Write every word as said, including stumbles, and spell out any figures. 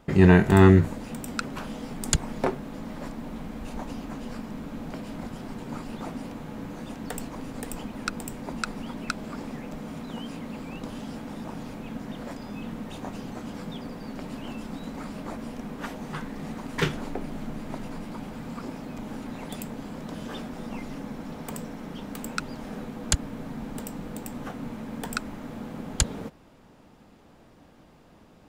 you know, um,